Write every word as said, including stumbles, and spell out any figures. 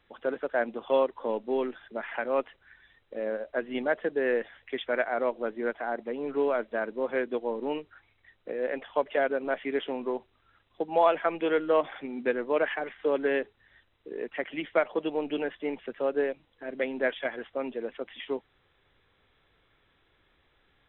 مختلف قندهار، کابل و هرات عزیمت به کشور عراق و زیارت اربعین رو از درگاه دوقارون انتخاب کردن مسیرشون رو. خب ما الحمدلله به روال هر سال تکلیف بر خودمون دونستیم ستاد اربعین در شهرستان جلساتش رو